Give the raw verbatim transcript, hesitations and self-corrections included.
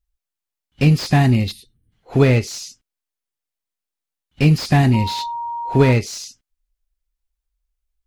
In Spanish, juez. In Spanish, juez.